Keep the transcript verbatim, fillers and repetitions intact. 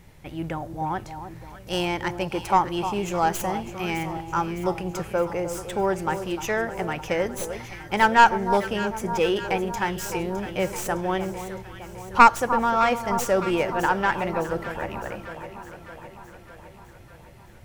that you don't want. And I think it taught me a huge lesson, and I'm looking to focus towards my future and my kids. And I'm not looking to date anytime soon. If someone pops up in my life, then so be it, but I'm not going to go looking for anybody.